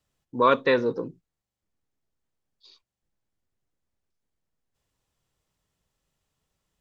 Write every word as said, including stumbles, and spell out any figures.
बहुत तेज हो तुम।